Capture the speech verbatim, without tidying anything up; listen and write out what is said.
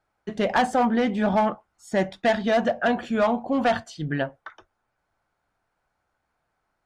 Étaient assemblés durant cette période incluant convertibles.